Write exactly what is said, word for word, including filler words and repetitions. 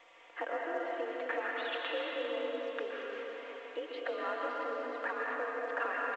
Feet crashed to the beef. Each Galactus is powerful as kind.